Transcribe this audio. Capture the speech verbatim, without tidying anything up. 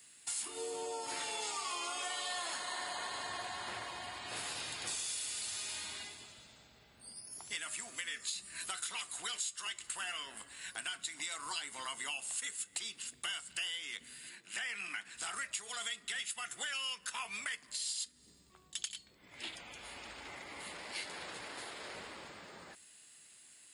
In a few minutes, the clock will strike twelve, announcing the arrival of your fifteenth birthday. Then the ritual of engagement will commence.